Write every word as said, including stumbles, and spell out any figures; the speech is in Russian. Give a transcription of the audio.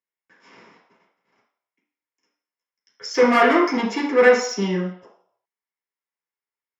Самолет летит в Россию.